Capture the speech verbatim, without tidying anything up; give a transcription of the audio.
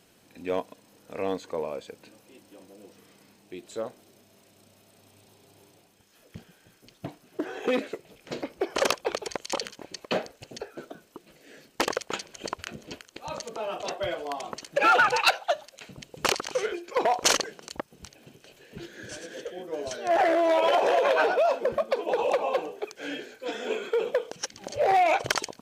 ja ranskalaiset. Pizza. Asku täällä tapellaan!